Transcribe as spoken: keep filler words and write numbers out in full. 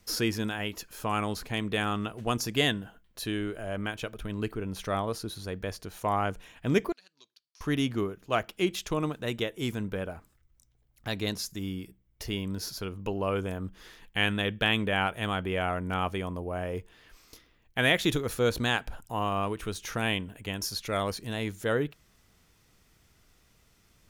Season eight finals came down once again to a matchup between Liquid and Astralis. This was a best of five, and Liquid had looked pretty good. Like, each tournament they get even better against the teams sort of below them, and they'd banged out M I B R and Na'Vi on the way. And they actually took the first map, uh, which was Train against Astralis, in a very